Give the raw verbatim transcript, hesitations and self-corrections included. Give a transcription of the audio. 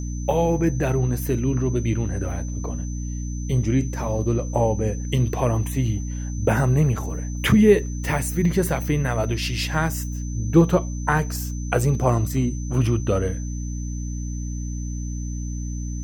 آب درون سلول رو به بیرون هدایت میکنه. اینجوری تعادل آب این پارامسی به هم نمیخوره. توی تصویری که صفحه نود و شش هست دو تا عکس از این پارامسی وجود داره.